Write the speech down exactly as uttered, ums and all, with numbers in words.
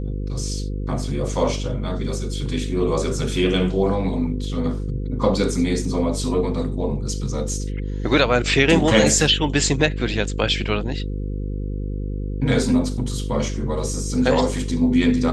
Das kannst du dir ja vorstellen, ne? Wie das jetzt für dich wäre. Du hast jetzt eine Ferienwohnung und äh, kommst jetzt im nächsten Sommer zurück und deine Wohnung ist besetzt. Na gut, aber ein Du Ferienwohnung ist ja kennst, schon ein bisschen merkwürdig als Beispiel, oder nicht? ne, ist ein ganz gutes Beispiel, weil das ist, sind ja Echt? häufig die Immobilien, die